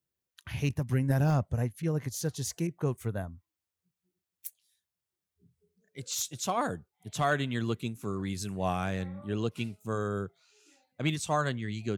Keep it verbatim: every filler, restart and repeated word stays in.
I hate to bring that up, but I feel like it's such a scapegoat for them. It's it's hard. It's hard, and you're looking for a reason why, and you're looking for. I mean, it's hard on your ego